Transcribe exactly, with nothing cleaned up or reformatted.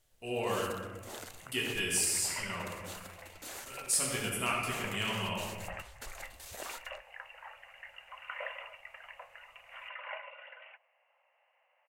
or get this, you know, something that's not kicking the Elmo.